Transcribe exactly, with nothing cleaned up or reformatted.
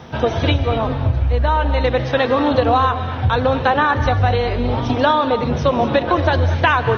Costringono le donne e le persone con utero a allontanarsi, a fare chilometri, insomma un percorso ad ostacoli.